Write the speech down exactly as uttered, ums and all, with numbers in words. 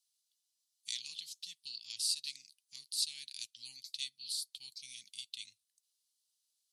A lot of people are sitting outside at long tables talking and eating.